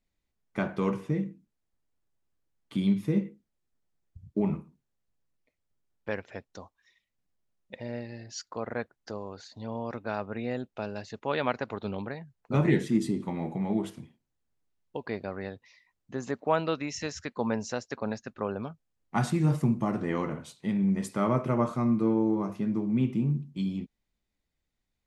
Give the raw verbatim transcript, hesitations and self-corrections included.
catorce, quince, uno. Perfecto. Es correcto, señor Gabriel Palacio. ¿Puedo llamarte por tu nombre? Gabriel, sí, sí, como, como guste. Ok, Gabriel. ¿Desde cuándo dices que comenzaste con este problema? Ha sido hace un par de horas. En- estaba trabajando haciendo un meeting y